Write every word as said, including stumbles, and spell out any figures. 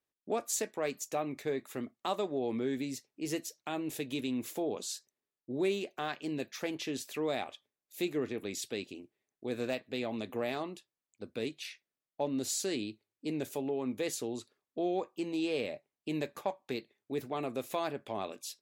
What separates Dunkirk from other war movies is its unforgiving force. We are in the trenches throughout, figuratively speaking, whether that be on the ground, the beach, on the sea, in the forlorn vessels, or in the air, in the cockpit with one of the fighter pilots.